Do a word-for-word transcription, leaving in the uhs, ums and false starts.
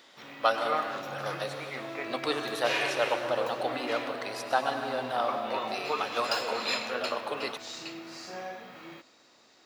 valga la redundancia, no puedes utilizar ese arroz para una comida porque es tan almidonado que te malogra la comida, pero el arroz con leche